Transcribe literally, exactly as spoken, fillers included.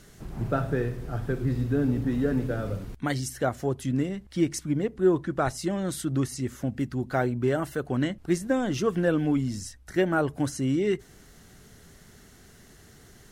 Il pas fait affaire président ni pays ni caravane. Magistrat Fortuné qui exprimait préoccupation sur dossier fonds Petro-Caribéen fait connaître président Jovenel Moïse très mal conseillé